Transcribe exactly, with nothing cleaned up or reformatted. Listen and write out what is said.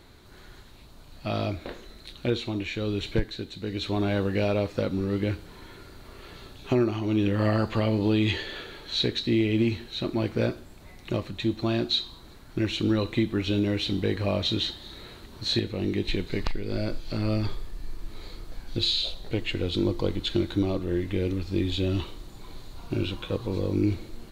Uh, I just wanted to show this Pix. It's the biggest one I ever got off that Moruga. I don't know how many there are, probably sixty, eighty, something like that, off of two plants. And there's some real keepers in there, some big hosses. Let's see if I can get you a picture of that. Uh, this picture doesn't look like it's going to come out very good with these. Uh, there's a couple of them.